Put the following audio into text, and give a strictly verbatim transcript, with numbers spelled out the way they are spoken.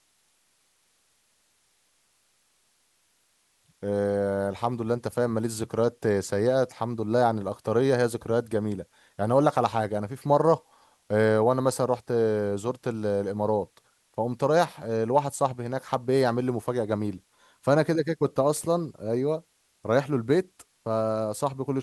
آه الحمد لله، انت فاهم، ماليش ذكريات آه، سيئه الحمد لله. يعني الاكتريه هي ذكريات جميله. يعني اقول لك على حاجه، انا في في مره آه وانا مثلا رحت آه، زرت ال- الامارات. فقمت رايح آه لواحد صاحبي هناك، حب ايه يعمل لي مفاجاه جميله. فانا كده كده كنت اصلا، ايوه، رايح له البيت. فصاحبي كل